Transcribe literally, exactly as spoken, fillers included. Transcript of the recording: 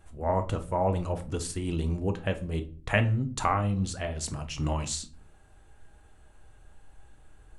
Water falling off the ceiling would have made ten times as much noise.